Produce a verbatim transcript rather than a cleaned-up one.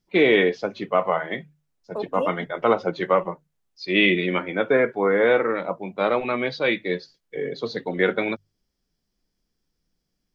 Que salchipapa, ¿eh? Ok. Salchipapa, me encanta la salchipapa. Sí, imagínate poder apuntar a una mesa y que es- eh, eso se convierta en una